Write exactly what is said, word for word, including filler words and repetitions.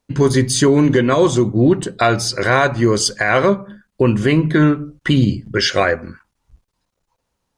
Position genauso gut als Radius "r" und Winkel "π" beschreiben.